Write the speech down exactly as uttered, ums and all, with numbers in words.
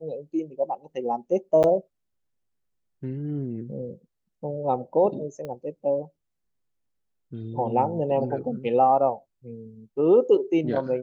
công nghệ thông tin thì các bạn có thể làm tester. Ừm. Ừ. Không làm code nhưng sẽ làm tester. Ổn lắm nên em không cần Ừm. phải lo đâu. Ừ. Cứ tự tin vào Dạ. mình